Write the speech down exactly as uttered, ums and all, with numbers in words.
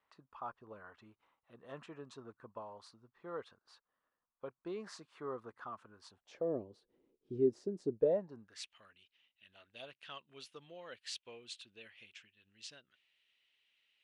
to popularity and entered into the cabals of the Puritans. But being secure of the confidence of Charles, he had since abandoned this party, and on that account was the more exposed to their hatred and resentment.